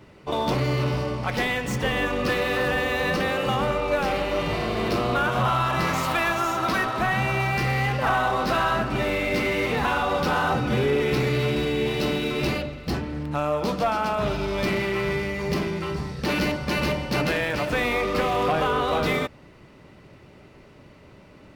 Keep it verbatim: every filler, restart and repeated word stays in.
I can't stand it any longer. My heart is filled with pain. How about me? How about me? How about me? And then I think about you.